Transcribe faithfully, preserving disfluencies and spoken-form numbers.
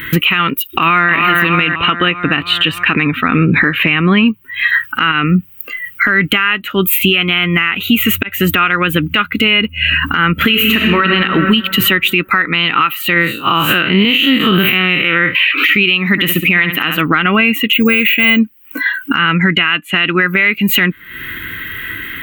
accounts are has been made public, but that's just coming from her family. Um, her dad told C N N that he suspects his daughter was abducted. Um, police took more than a week to search the apartment. Officers uh, initially were treating her disappearance as a runaway situation. Um, her dad said, "We're very concerned